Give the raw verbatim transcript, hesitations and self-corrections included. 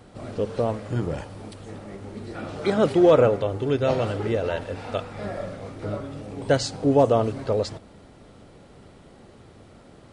Tota, Hyvä. Ihan tuoreeltaan tuli tällainen mieleen, että tässä kuvataan nyt tällaista